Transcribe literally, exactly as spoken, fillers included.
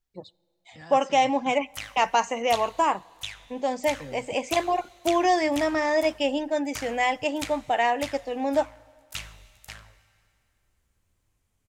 porque hay mujeres capaces de abortar. Entonces, es, ese amor puro de una madre que es incondicional, que es incomparable, que todo el mundo